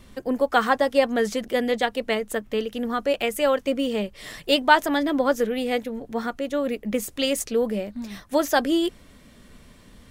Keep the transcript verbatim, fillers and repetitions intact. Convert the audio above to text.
उनको कहा था कि आप मस्जिद के अंदर जाके बैठ सकते हैं, लेकिन वहाँ पे ऐसे औरतें भी हैं। एक बात समझना बहुत ज़रूरी है, जो वहाँ पे जो डिस्प्लेस्ड लोग हैं वो सभी